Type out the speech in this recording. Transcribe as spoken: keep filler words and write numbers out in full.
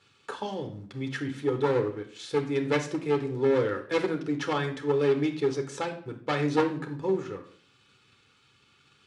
Calm, Dmitry Fyodorovich, said the investigating lawyer, evidently trying to allay Mitya's excitement by his own composure.